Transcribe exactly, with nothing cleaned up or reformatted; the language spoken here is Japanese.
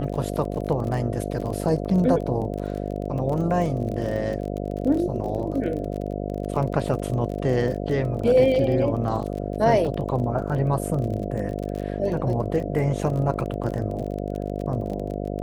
越したことはないんですけど、最近だと、あのオンラインでその参加者募ってゲームができるようなサイトとかもありますんで、なんかもうで電車の中とかでもあの